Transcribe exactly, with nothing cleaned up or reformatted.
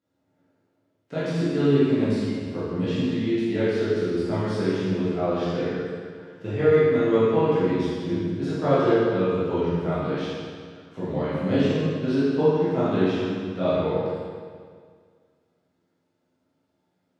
Thanks to Ilya Kaminsky for permission to use the excerpts of his conversation with Alice Baker. The Harry Monroe Poetry Institute is a project of the Poetry Foundation. For more information, visit poetry foundation dot org.